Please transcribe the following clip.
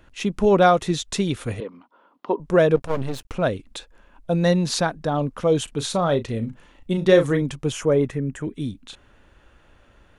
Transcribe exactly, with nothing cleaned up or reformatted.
She poured out his tea for him, put bread upon his plate, and then sat down close beside him, endeavouring to persuade him to eat.